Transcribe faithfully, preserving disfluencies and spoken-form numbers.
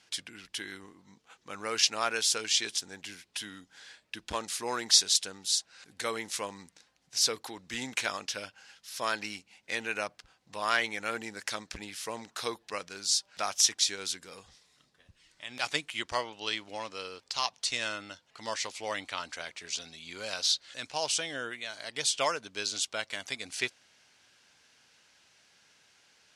to to Monroe Schneider Associates, and then to, to DuPont Flooring Systems, going from the so-called bean counter, finally ended up buying and owning the company from Koch brothers about six years ago. Okay. And I think you're probably one of the top ten commercial flooring contractors in the U S And Paul Singer, I guess, started the business back, I think, in fifty.